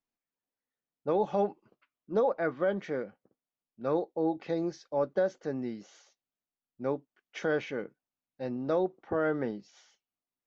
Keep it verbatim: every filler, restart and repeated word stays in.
No hope, no adventure, no old kings or destinies, no treasure, and no promise.